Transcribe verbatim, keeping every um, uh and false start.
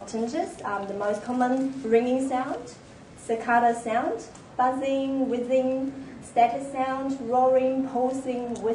Tinnitus, um, the most common ringing sound, cicada sound, buzzing, whizzing, static sound, roaring, pulsing, whistling.